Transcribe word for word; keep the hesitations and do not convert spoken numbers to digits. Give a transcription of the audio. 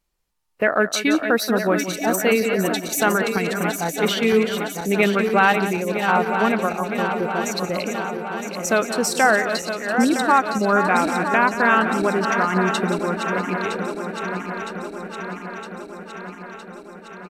There are two personal voices essays in the summer twenty twenty-five issue, and again, we're glad to be able to have one of our authors with us today. So to start, can you talk more about your background and what has drawn you to the work that you do?